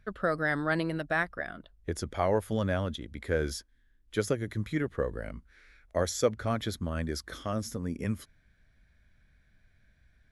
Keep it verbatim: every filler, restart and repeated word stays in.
program running in the background. It's a powerful analogy because, just like a computer program, our subconscious mind is constantly influenced